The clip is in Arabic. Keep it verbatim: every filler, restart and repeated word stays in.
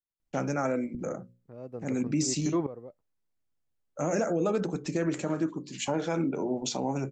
عندنا على ال... اه ده انت على البي كنت سي. يوتيوبر بقى. اه لا والله بجد كنت جايب الكاميرا دي، كنت مشغل ومصورنا